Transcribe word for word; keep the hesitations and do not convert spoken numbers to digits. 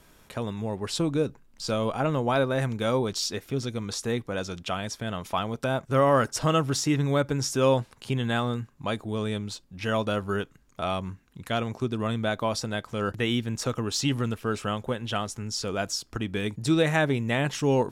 Kellen Moore were so good. So I don't know why they let him go. It's It feels like a mistake, but as a Giants fan, I'm fine with that. There are a ton of receiving weapons still. Keenan Allen, Mike Williams, Gerald Everett. Um, you got to include the running back, Austin Eckler. They even took a receiver in the first round, Quentin Johnston, so that's pretty big. Do they have a natural